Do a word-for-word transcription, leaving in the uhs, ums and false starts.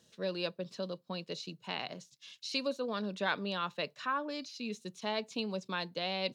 really up until the point that she passed. She was the one who dropped me off at college. She used to tag team with my dad